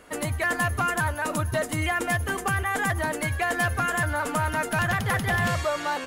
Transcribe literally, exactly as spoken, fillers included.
निकल पारा न उठ जिया में तू बना राजा निकल पारा न मन कर मन